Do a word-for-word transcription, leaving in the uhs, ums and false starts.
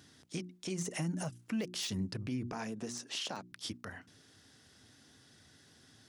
It is an affliction to be by this shopkeeper.